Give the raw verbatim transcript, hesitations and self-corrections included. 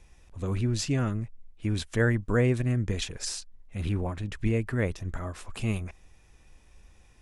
Although he was young, he was very brave and ambitious, and he wanted to be a great and powerful king.